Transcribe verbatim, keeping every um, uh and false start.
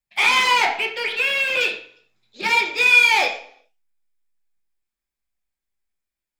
Э, петухи! Я здесь!